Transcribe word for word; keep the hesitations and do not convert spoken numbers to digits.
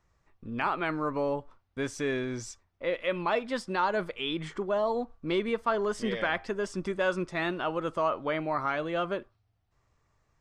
Not memorable. This is... It, it might just not have aged well. Maybe if I listened yeah. back to this in two thousand ten, I would have thought way more highly of it.